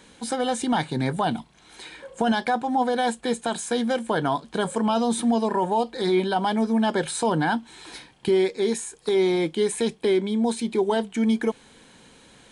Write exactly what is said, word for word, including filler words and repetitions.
Vamos a ver las imágenes. Bueno, bueno acá podemos ver a este Star Saber, bueno, transformado en su modo robot en la mano de una persona, que es, eh, que es este mismo sitio web Unicron.